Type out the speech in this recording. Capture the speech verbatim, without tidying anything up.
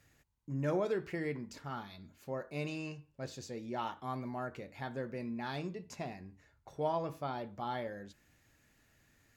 no other period in time for any, let's just say, yacht on the market have there been nine to ten qualified buyers.